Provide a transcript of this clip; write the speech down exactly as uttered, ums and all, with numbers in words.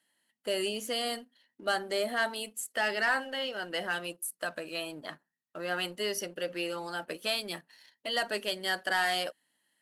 Te dicen bandeja mixta grande y bandeja mixta pequeña. Obviamente yo siempre pido una pequeña. En la pequeña trae